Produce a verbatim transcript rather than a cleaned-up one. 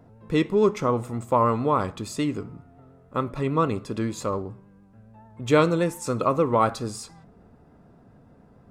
People will travel from far and wide to see them, and pay money to do so. Journalists and other writers